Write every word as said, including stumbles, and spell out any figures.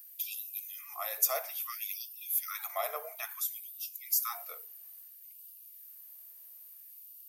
eine zeitlich variable Verallgemeinerung der kosmologischen Konstante.